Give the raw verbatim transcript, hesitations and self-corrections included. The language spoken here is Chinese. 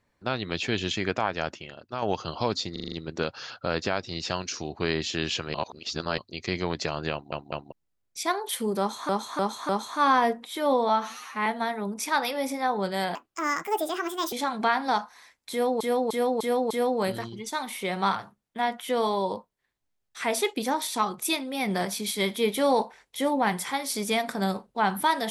那你们确实是一个大家庭啊。那我很好奇你你们的呃家庭相处会是什么样？那你可以跟我讲讲吗？吗？相处的话的话的话就还蛮融洽的，因为现在我的呃哥哥姐姐他们现在去上班了，只有我只有我只有我只有我只有我一个还在嗯上学嘛，那就还是比较少见面的。其实也就只有晚餐时间，可能晚饭的。